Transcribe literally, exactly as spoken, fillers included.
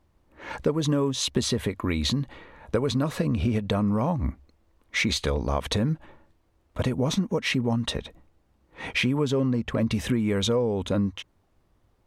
There was no specific reason. There was nothing he had done wrong. She still loved him, but it wasn't what she wanted. She was only twenty-three years old, and